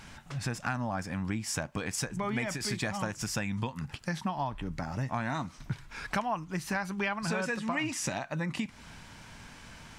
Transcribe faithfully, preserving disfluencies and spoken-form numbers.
It says analyze it and reset, but it says, well, makes yeah, it suggest that it's the same button. Let's not argue about it. I am. Come on, this hasn't. We haven't so heard. So it says reset and then keep.